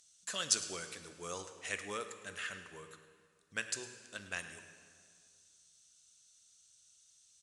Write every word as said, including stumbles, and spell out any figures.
Kinds of work in the world: headwork and handwork, mental and manual.